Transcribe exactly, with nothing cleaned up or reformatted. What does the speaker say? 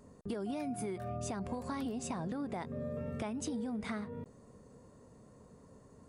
有院子想铺花园小路的，赶紧用它。